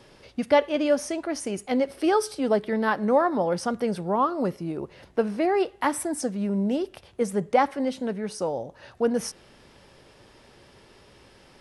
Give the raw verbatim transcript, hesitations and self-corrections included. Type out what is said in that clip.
You've got idiosyncrasies, and it feels to you like you're not normal or something's wrong with you. The very essence of unique is the definition of your soul. When the